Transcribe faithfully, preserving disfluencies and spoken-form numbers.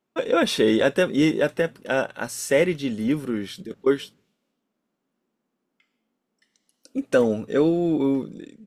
Eu achei, até, e até a, a série de livros depois. Então, eu,